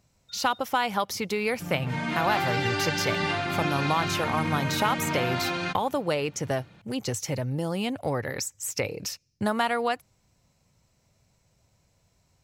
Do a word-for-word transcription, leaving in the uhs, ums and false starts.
Shopify helps you do your thing, however you cha-ching. From the launch your online shop stage, all the way to the we just hit a million orders stage. No matter what